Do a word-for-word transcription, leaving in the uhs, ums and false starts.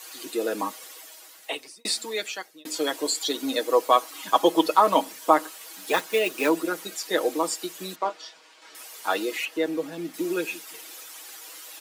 dilema. Existuje však něco jako střední Evropa? A pokud ano, pak jaké geografické oblasti k ní patří? A ještě mnohem důležitěji,